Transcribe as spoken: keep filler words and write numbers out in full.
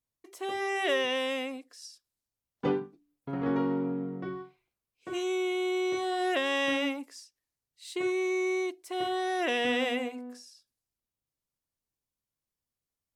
takes. He aches, she takes.